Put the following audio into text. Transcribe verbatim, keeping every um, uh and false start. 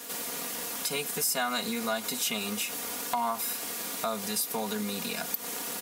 take the sound that you'd like to change off of this folder media.